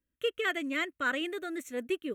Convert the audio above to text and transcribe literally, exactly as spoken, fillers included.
തർക്കിക്കാതെ ഞാൻ പറയുന്നതൊന്ന് ശ്രദ്ധിക്കൂ.